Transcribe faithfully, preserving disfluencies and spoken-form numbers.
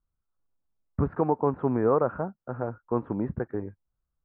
Pues como consumidor, ajá, ajá, consumista que diga.